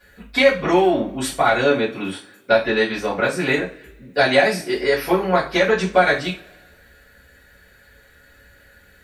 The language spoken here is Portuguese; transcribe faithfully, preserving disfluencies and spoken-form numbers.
quebrou os parâmetros da televisão brasileira. Aliás, foi uma quebra de paradigma.